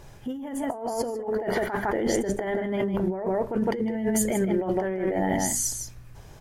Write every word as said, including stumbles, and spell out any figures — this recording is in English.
He has also looked at factors determining work continuance in lottery winners.